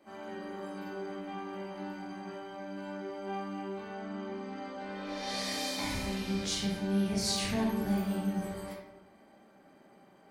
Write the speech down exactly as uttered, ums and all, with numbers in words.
Each of me is trembling.